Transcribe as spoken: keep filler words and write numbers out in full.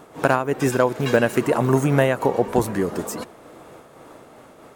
právě ty zdravotní benefity a mluvíme jako o postbioticích.